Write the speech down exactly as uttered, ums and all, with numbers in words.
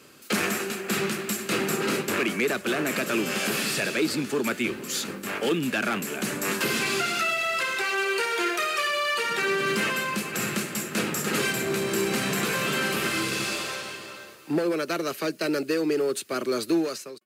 Primera plana Catalunya. Serveis informatius. Onda Rambla. Molt bona tarda. Falten deu minuts per les dues.